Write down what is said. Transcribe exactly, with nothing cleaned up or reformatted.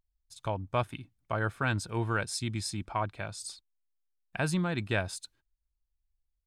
It's called Buffy by our friends over at C B C Podcasts. As you might have guessed,